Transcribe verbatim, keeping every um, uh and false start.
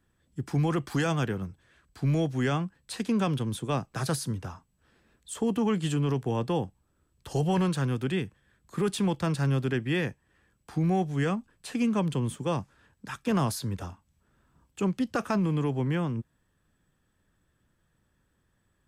이 부모를 부양하려는 부모 부양 책임감 점수가 낮았습니다. 소득을 기준으로 보아도 더 버는 자녀들이 그렇지 못한 자녀들에 비해 부모 부양 책임감 점수가 낮게 나왔습니다. 좀 삐딱한 눈으로 보면